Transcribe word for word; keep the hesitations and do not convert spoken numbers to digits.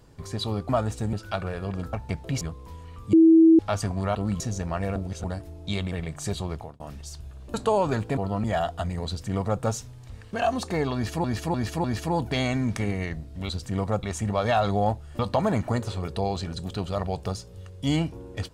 exceso de coma de este alrededor del parque piscino y asegurar tobillos de manera muy segura y eliminar el exceso de cordones. Esto es todo del tema cordonía, amigos estilócratas. Esperamos que lo disfruten, disfruten, disfruten, disfruten, que los estilócratas les sirva de algo, lo tomen en cuenta, sobre todo si les gusta usar botas, y